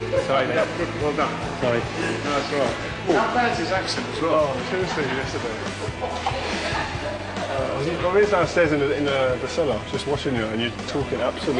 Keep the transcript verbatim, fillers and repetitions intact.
Sorry, mate. Well done. Sorry. No, that's right. How bad's his accent as well? Oh, seriously, yesterday. Uh, I was downstairs in, the, in the, the cellar, just watching you, and you're talking absolutely.